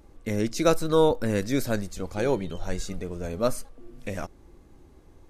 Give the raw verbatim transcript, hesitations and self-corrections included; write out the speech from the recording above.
いちがつのじゅうさんにちの火曜日の配信でございます。